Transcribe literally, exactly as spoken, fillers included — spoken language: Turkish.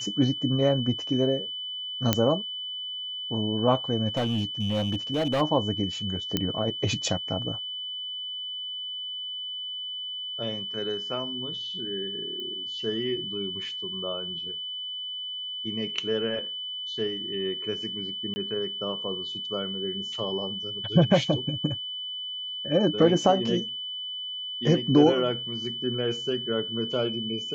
klasik müzik dinleyen bitkilere nazaran bu rock ve metal müzik dinleyen bitkiler daha fazla gelişim gösteriyor ay- eşit şartlarda. Enteresanmış. Ee, şeyi duymuştum daha önce. İneklere şey e, klasik müzik dinleterek daha fazla süt vermelerinin sağlandığını duymuştum. Evet, böyle Demek ki sanki inek hep ineklere doğu rock müzik dinlesek, rock metal dinlesek